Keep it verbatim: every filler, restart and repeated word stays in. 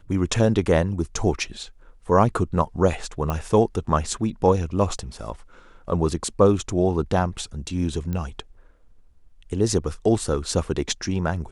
We returned again with torches, for I could not rest when I thought that my sweet boy had lost himself, and was exposed to all the damps and dews of night. Elizabeth also suffered extreme anguish.